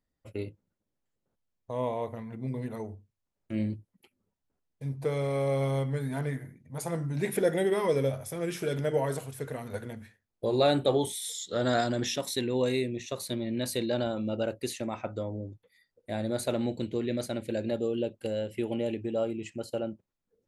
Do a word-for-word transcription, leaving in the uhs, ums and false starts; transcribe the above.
ايه. اه اه كان ألبوم جميل قوي. مم. انت من يعني مثلا ليك في الاجنبي بقى ولا لا؟ اصل انا ماليش في الاجنبي وعايز اخد فكره عن الاجنبي. والله انت بص، انا انا مش شخص اللي هو ايه مش شخص من الناس اللي انا ما بركزش مع حد عموما. يعني مثلا ممكن تقول لي مثلا في الاجنبي، اقول لك آه، في اغنيه لبيل ايليش مثلا.